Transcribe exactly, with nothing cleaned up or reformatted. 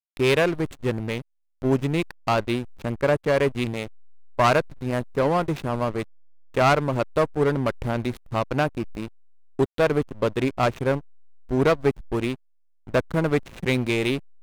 ਕੇਰਲ ਵਿੱਚ ਜਨਮੇ ਪੂਜਨੀਕ ਆਦਿ ਸ਼ੰਕਰਾਚਾਰਿਆ ਜੀ ਨੇ ਭਾਰਤ ਦੀਆਂ ਚੌਹਾਂ ਦਿਸ਼ਾਵਾਂ ਵਿੱਚ ਚਾਰ ਮਹੱਤਵਪੂਰਨ ਮੱਠਾਂ ਦੀ ਸਥਾਪਨਾ ਕੀਤੀ, ਉੱਤਰ ਵਿੱਚ ਬਦਰੀ ਆਸ਼ਰਮ, ਪੂਰਬ ਵਿੱਚ ਪੁਰੀ, ਦੱਖਣ ਵਿੱਚ ਸ਼੍ਰਿੰਗੇਰੀ